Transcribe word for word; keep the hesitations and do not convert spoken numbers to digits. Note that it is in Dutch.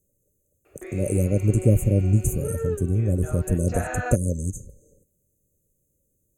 Ja, ja, wat moet ik jou vooral niet vragen om te doen, waar ik jou toen totaal niet.